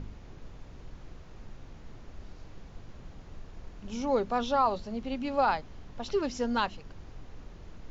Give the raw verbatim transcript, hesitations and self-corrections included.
джой пожалуйста не перебивай пошли вы все нафиг